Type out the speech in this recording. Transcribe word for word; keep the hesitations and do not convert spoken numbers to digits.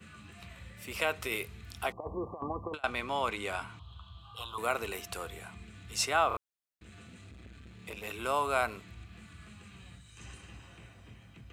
Fíjate, acá se usa mucho la memoria en lugar de la historia. Y se habla. El eslogan